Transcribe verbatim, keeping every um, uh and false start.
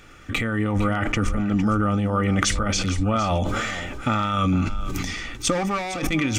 carryover actor from the Murder on the Orient Express as well. Um, so overall, I think it is